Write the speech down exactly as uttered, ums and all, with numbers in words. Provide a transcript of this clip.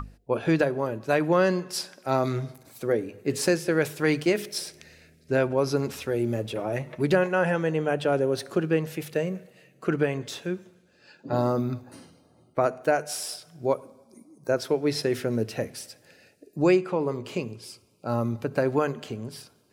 what, who they weren't. They weren't um, three. It says there are three gifts. There wasn't three magi. We don't know how many magi there was. Could have been fifteen. Could have been two. Um, but that's what that's what we see from the text. We call them kings, um, but they weren't kings.